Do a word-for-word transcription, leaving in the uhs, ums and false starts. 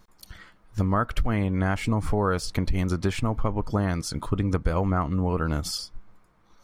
The Mark Twain National Forest contains additional public lands, including the Bell Mountain Wilderness.